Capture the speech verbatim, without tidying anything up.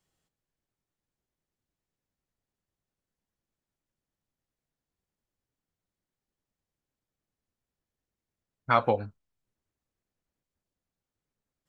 ครับผม